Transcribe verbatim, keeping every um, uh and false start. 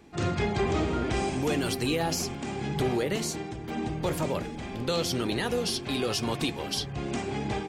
Buenos días, ¿tú eres? Por favor, dos nominados y los motivos.